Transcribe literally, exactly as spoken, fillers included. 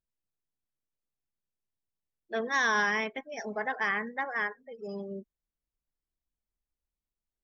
Đúng rồi, trắc nghiệm có đáp án, đáp án thì